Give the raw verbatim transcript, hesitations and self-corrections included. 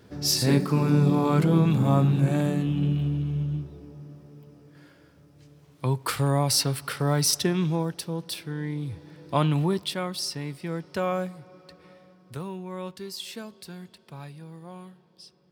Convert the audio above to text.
Secundorum, amen. O cross of Christ, immortal tree, on which our Savior died, the world is sheltered by your arms.